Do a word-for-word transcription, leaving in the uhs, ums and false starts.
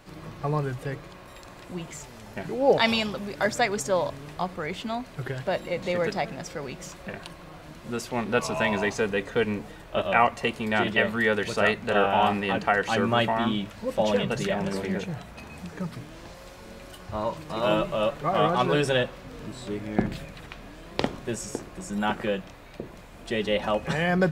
How long did it take? Weeks. Yeah. Whoa. I mean, we, our site was still operational, okay. but it, they were attacking us for weeks. Yeah. This one, that's the thing, is they said they couldn't, Uh-oh. without taking down J J, every other site up? that uh, are on the entire I, server I might farm. be falling into the atmosphere. Sure. Oh, uh, uh, uh, uh, uh, I'm losing it. Let's see here. This, this is not good. J J, help. Damn it.